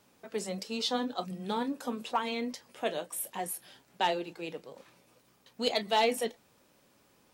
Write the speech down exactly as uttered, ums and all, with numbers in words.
representation of non-compliant products as biodegradable. We advise that